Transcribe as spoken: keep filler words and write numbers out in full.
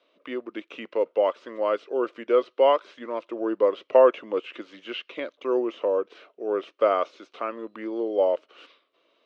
be able to keep up boxing-wise. Or if he does box, you don't have to worry about his power too much because he just can't throw as hard or as fast. His timing will be a little off.